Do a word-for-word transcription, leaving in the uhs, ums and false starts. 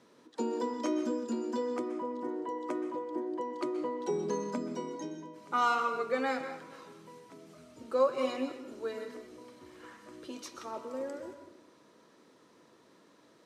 Uh, we're gonna go in with peach cobbler.